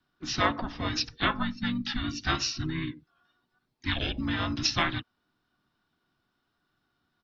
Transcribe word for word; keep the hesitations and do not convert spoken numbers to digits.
and sacrificed everything to his destiny, the old man decided